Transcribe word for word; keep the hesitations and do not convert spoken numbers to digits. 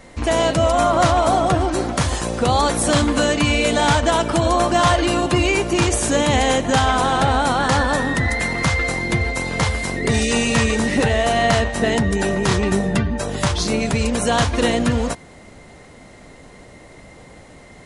Kot sem verjela, da koga ljubiti se da. In hrepenim, živim za trenutek.